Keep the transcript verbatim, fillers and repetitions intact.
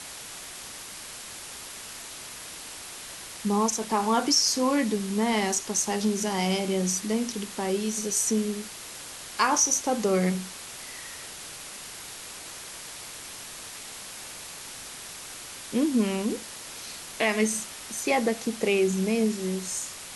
Nossa, tá um absurdo, né? As passagens aéreas dentro do país, assim, assustador. Uhum. É, mas se é daqui três meses.